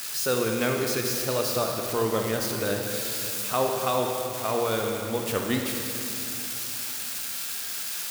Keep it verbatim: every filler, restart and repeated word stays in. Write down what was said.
So we noticed this till I started the program yesterday, how how how um, much I reach